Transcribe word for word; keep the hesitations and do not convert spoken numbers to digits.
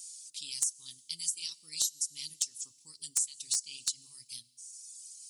P S one, and as the operations manager for Portland Center Stage in Oregon.